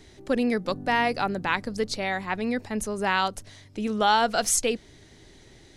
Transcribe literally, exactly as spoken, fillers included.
putting your book bag on the back of the chair, having your pencils out, the love of staples.